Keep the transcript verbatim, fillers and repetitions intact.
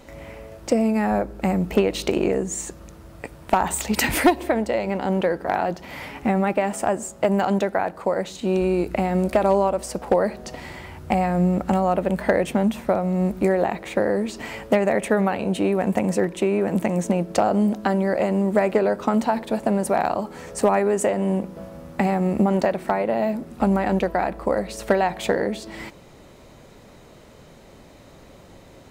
Doing a um, PhD is vastly different from doing an undergrad. Um, I guess as in the undergrad course you um, get a lot of support um, and a lot of encouragement from your lecturers. They're there to remind you when things are due and things need done, and you're in regular contact with them as well. So I was in um, Monday to Friday on my undergrad course for lectures.